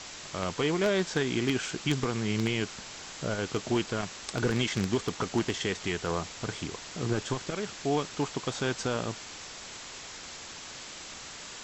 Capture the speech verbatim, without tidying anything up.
появляется, и лишь избранные имеют какой-то ограниченный доступ к какой-то части этого архива. Значит, во-вторых, по то, что касается